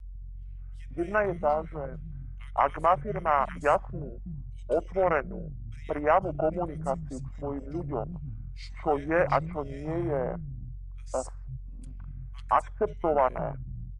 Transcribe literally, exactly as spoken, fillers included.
Jedna je tá, že ak má firma jasnú, otvorenú, priamu komunikáciu k svojim ľuďom, čo je a čo nie je akceptované